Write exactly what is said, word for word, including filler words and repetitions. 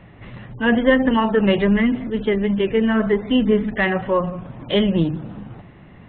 Now these are some of the measurements which has been taken. Now they see this kind of a L V.